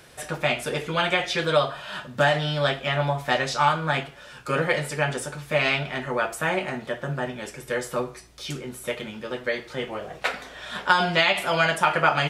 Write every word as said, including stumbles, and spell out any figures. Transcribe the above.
Jessica Fang. So if you want to get your little bunny like animal fetish on, like go to her Instagram, Jessica Fang, and her website and get them bunny ears because they're so cute and sickening. They're like very Playboy like. Um, next I want to talk about my